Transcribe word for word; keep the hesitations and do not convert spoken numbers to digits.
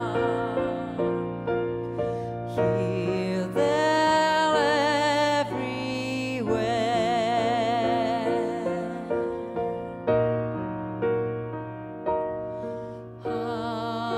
Here, there, everywhere.